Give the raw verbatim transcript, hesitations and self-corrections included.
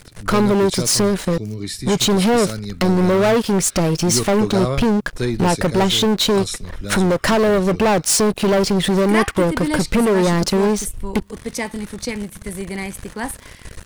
convoluted surface, which in health and in the waking state is faintly pink, like a blushing cheek, from the color of the blood circulating through the network of capillary arteries.